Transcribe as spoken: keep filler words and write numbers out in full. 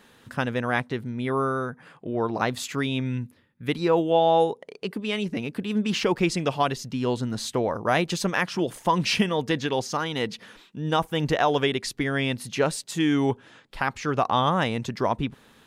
kind of interactive mirror or live stream video wall. It could be anything. It could even be showcasing the hottest deals in the store, right? Just some actual functional digital signage. Nothing to elevate experience, just to capture the eye and to draw people